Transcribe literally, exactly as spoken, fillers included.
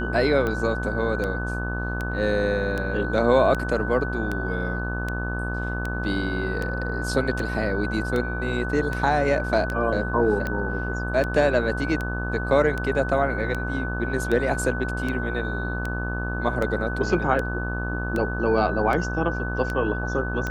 ايوه بالظبط هو دوت. آه، اللي هو اكتر برضو آه، بسنة الحياة، ودي سنة الحياة ف... ف... اه هو ف... هو بس. فانت لما تيجي تقارن كده، طبعا الاغاني دي بالنسبة لي احسن بكتير من المهرجانات بص ومن انت عاي... ال... لو لو لو عايز تعرف الطفره اللي حصلت مثلا